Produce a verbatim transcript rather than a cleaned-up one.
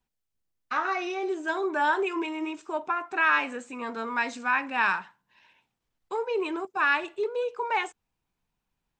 Aí eles andando e o menininho ficou pra trás, assim, andando mais devagar. O menino vai e me começa.